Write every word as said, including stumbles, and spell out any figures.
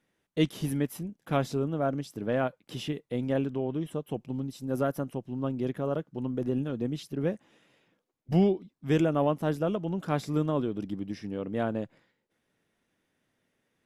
ek hizmetin karşılığını vermiştir. Veya kişi engelli doğduysa toplumun içinde zaten toplumdan geri kalarak bunun bedelini ödemiştir ve bu verilen avantajlarla bunun karşılığını alıyordur gibi düşünüyorum. Yani